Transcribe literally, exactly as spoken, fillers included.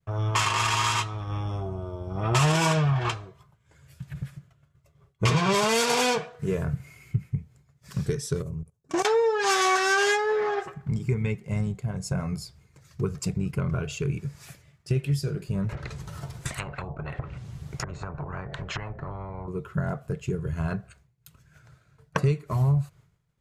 Yeah. Okay, so you can make any kind of sounds with the technique I'm about to show you. Take your soda can and open it. Pretty simple, right? And drink all the crap that you ever had. Take off